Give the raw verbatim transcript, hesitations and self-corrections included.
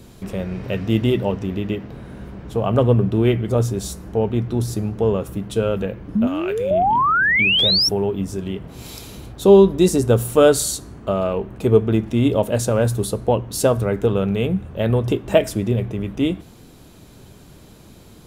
You can edit it or delete it. So I'm not going to do it because it's probably too simple a feature that uh, I think you, you can follow easily. So this is the first uh, capability of S L S to support self-directed learning, annotate text within activity.